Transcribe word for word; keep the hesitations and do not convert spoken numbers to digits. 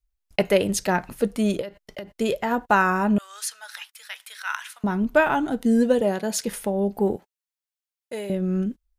af dagens gang, fordi at, at det er bare noget, som er rigtig, rigtig rart for mange børn at vide, hvad det er, der skal foregå. Øhm,